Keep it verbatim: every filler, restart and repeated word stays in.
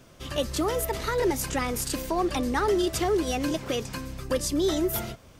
It joins the polymer strands to form a non-Newtonian liquid, which means